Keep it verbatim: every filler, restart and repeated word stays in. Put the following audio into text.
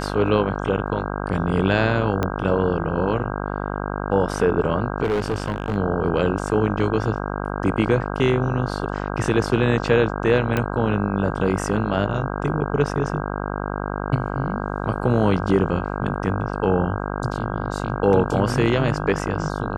suelo mezclar con canela o un clavo de olor o cedrón, pero esos son como igual, según yo, cosas típicas que uno su- que se le suelen echar al té, al menos como en la tradición más antigua, por así decir. Ujú. Más como hierba, ¿me entiendes? O, Lleva, sí, o ¿cómo se cualquier llama? Especias. azúcar.